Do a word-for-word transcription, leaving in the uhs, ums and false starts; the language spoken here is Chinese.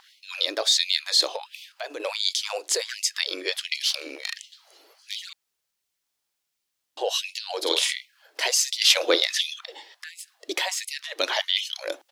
五年到十年的时候，坂本龙一已经用这样子的音乐做流行音乐，后航到欧洲去开世界巡回演唱会，一开始在日本还没红了，